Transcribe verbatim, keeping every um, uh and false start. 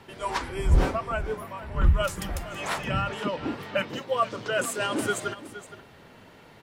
You know what it is, man. I'm right here with my boy Rusty from G C Audio. If you want the best sound system,